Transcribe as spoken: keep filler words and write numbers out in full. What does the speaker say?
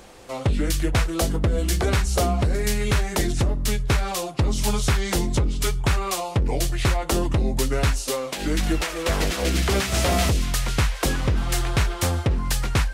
Shake your body like a belly dancer. Hey ladies, drop it down. Just wanna see you touch the ground. Don't be shy, girl, go bonanza. Shake your body like a belly dancer.